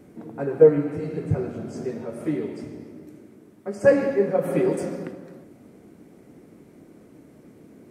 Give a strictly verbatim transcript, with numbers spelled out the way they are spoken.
and a very deep intelligence in her field. I say in her field